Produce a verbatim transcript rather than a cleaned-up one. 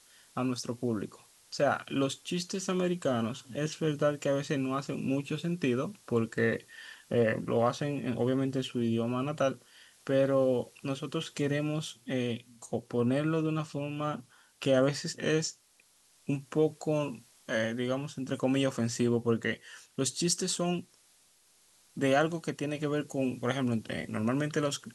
a nuestro público. O sea, los chistes americanos es verdad que a veces no hacen mucho sentido porque eh, lo hacen en- obviamente en su idioma natal, pero nosotros queremos eh, co- ponerlo de una forma que a veces es un poco, eh, digamos, entre comillas, ofensivo, porque los chistes son de algo que tiene que ver con, por ejemplo, entre- normalmente los